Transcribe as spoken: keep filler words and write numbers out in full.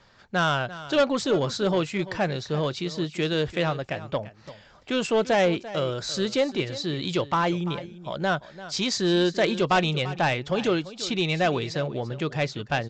那这段故事我事后去看的时候，其实觉得非常的感动。就是说在，在呃时间点是一九八一年哦。那其实，在一九八零年代，从一九七零年代尾声，我们就开始办